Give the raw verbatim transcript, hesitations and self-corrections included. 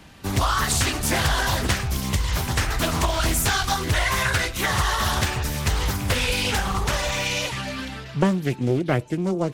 Washington, the voice of America, V O A. Ban Việt ngữ Đài Tiếng Nói Hoa